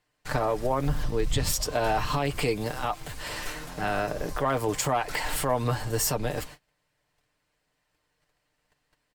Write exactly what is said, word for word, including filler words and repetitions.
Car one, we're just uh, hiking up uh, gravel track from the summit of